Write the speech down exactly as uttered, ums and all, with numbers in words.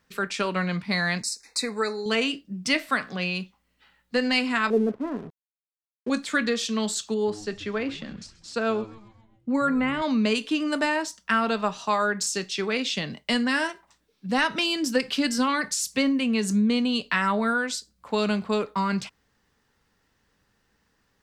for children and parents to relate differently than they have in the past with traditional school situations. So we're now making the best out of a hard situation. And that that means that kids aren't spending as many hours, quote unquote, on